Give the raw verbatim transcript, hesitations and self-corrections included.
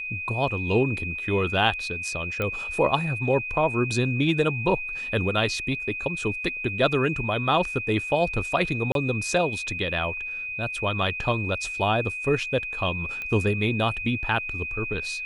"God alone can cure that," said Sancho, "for I have more proverbs in me than a book, and when I speak they come so thick together into my mouth that they fall to fighting among themselves to get out. That's why my tongue lets fly the first that come, though they may not be pat to the purpose."